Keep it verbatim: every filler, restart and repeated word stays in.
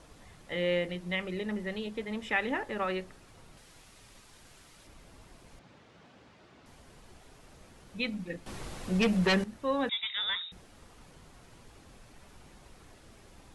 آه نعمل لنا ميزانية كده نمشي عليها، ايه رأيك؟ جدا جدا. هو